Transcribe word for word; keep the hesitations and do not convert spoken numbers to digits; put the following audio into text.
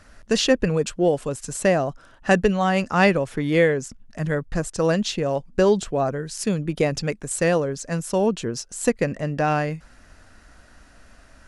The ship in which Wolfe was to sail had been lying idle for years, and her pestilential bilge-water soon began to make the sailors and soldiers sicken and die.